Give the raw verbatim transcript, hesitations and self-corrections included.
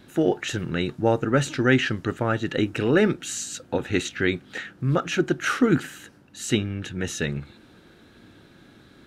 Fortunately, while the Restoration provided a glimpse of history, much of the truth seemed missing.